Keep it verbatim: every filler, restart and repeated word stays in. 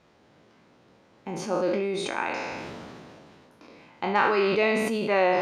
until the glue's dried. And that way you don't see the